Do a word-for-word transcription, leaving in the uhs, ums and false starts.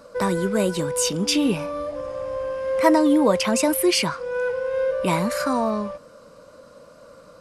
到一位有情之人，他能与我长相厮守，然后。